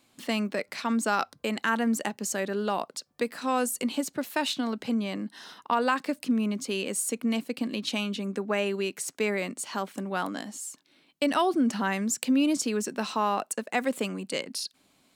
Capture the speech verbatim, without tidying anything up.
thing that comes up in Adam's episode a lot, because in his professional opinion, our lack of community is significantly changing the way we experience health and wellness. In olden times, community was at the heart of everything we did.